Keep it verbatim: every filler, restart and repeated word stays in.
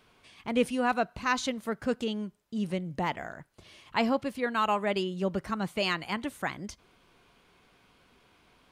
And if you have a passion for cooking, even better. I hope if you're not already, you'll become a fan and a friend.